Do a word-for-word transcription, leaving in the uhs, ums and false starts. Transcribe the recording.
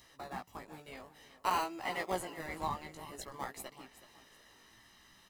by that point we knew. Um, and it wasn't very long into his remarks that he